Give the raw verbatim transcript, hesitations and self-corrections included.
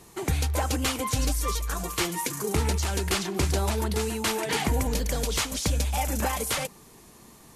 打破你的既定思想 I'm a feeling so good 让潮流跟着我动，温度以无二的酷，都等我出现 Everybody say